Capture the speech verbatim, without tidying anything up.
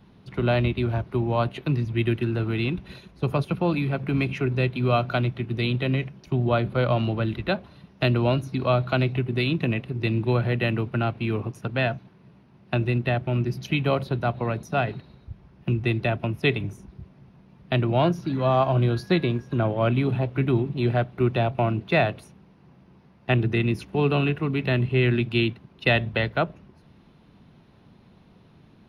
to learn it, you have to watch this video till the very end. So first of all, you have to make sure that you are connected to the internet through Wi-Fi or mobile data. And once you are connected to the internet, then go ahead and open up your WhatsApp app, and then tap on these three dots at the upper right side, and then tap on settings. And once you are on your settings, now all you have to do, you have to tap on chats, and then scroll down a little bit, and here you get chat backup.